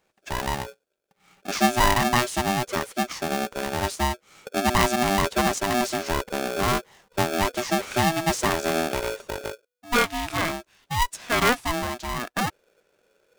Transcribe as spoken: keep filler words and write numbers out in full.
Je vous vois à mal sur une trafic show, ça, une base de la toile, ça va se jouer, on a toujours fait une message. Baby, it's her phone.